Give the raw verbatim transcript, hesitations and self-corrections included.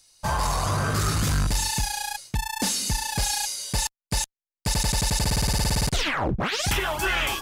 Kill me!